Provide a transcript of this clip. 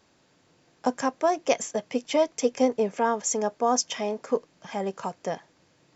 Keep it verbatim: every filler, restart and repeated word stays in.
A couple gets A picture taken in front of Singapore's Chinook helicopter